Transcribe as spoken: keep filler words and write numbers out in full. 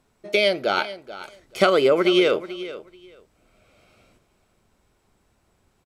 Dan got. Kelly, over to you.